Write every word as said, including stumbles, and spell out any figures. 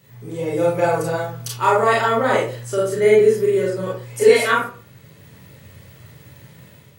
Yeah, Young Valentine. All right, all right. So today, this video is going. Today, I'm.